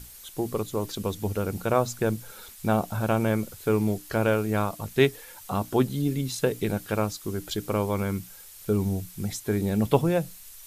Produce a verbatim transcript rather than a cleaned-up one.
spolupracoval třeba s Bohdarem Karáskem na hraném filmu Karel, já a ty a podílí se i na Karáskově připravovaném filmu Mistryně. No toho je